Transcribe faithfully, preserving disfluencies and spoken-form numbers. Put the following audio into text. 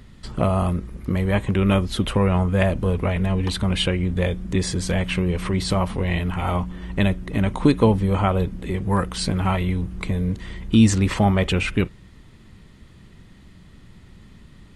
Um, maybe I can do another tutorial on that, but right now we're just going to show you that this is actually a free software, and how in a, in a quick overview how it, it works and how you can easily format your script.